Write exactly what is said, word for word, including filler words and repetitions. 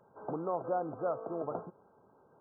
Mon organisation va